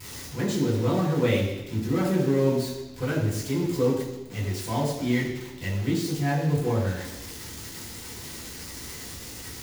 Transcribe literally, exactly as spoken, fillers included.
When she was well on her way, he threw off his robes, put on his skin cloak and his false beard, and reached the cabin before her.